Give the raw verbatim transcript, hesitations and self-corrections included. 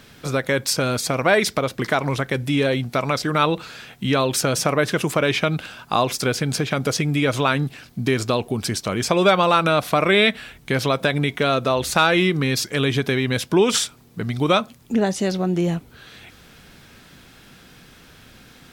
d'aquests serveis per explicar-nos aquest Dia Internacional i els serveis que s'ofereixen als tres-cents seixanta-cinc dies l'any des del consistori. Saludem a l'Anna Ferrer, que és la tècnica del S A I més L G T B I més plus. Benvinguda. Gràcies, bon dia.